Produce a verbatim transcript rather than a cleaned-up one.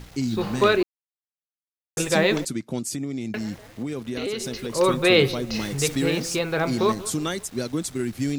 Super going to be continuing in the way of the Arts and Flex twenty twenty-five. My experience. Tonight we are going to be reviewing